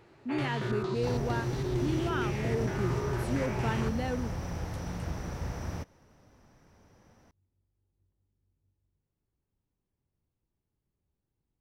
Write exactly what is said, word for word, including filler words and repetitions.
ní agbègbè wa nínú àwọn odò tí ó bani lẹ́rù.